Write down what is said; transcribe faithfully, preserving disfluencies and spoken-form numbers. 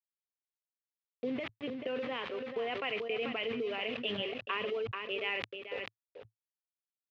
Un descriptor dado puede aparecer en varios lugares en el árbol jerárquico.